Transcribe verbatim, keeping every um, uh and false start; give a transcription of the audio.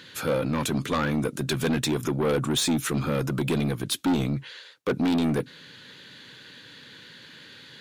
her not implying that the divinity of the word received from her the beginning of its being, but meaning that